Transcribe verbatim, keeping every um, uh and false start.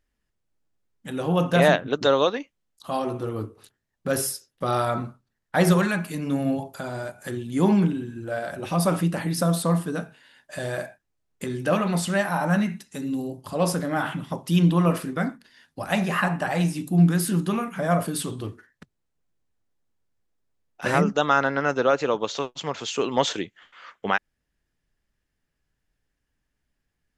اللي هو الضعف. يا للدرجه دي؟ اه للدرجه دي. بس ف عايز اقول لك انه آه، اليوم اللي حصل فيه تحرير سعر الصرف ده، آه، الدوله المصريه اعلنت انه خلاص يا جماعه احنا حاطين دولار في البنك، واي حد عايز يكون بيصرف دولار هيعرف يصرف دولار. هل فاهم؟ ده معنى ان انا دلوقتي لو بستثمر في السوق المصري ومعايا